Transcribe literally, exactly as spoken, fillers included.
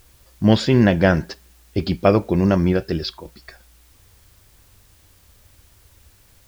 Mosin Nagant, equipado con una mira telescópica.